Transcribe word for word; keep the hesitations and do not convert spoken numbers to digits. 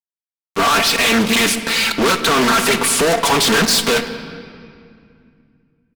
Right, and you've worked on, I think, four continents, but